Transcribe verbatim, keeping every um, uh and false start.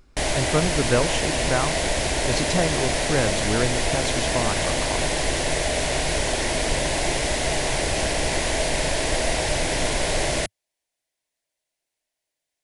In front of the bell-shaped mouth is a tangle of threads wherein the passers-by are caught.